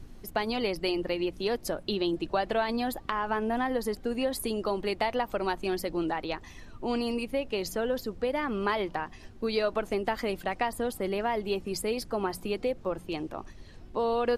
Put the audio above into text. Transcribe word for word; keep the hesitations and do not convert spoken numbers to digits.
Españoles de entre dieciocho y veinticuatro años abandonan los estudios sin completar la formación secundaria, un índice que solo supera Malta, cuyo porcentaje de fracasos se eleva al dieciséis coma siete por ciento. Por